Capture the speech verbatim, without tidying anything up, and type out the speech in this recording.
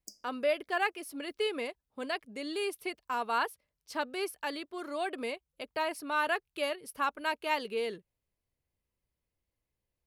अम्बेडकरक स्मृतिमे हुनक दिल्ली स्थित आवास, छब्बीस अलीपुर रोडमे एकटा स्मारक केर स्थापना कयल गेल।